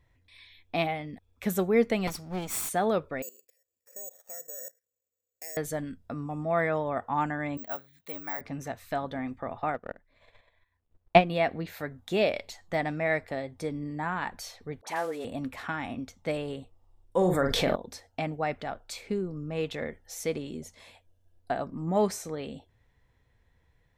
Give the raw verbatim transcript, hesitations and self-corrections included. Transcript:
And because the weird thing is we celebrate Pearl Harbor as an, a memorial or honoring of the Americans that fell during Pearl Harbor. And yet we forget that America did not retaliate in kind. They overkilled and wiped out two major cities, uh, mostly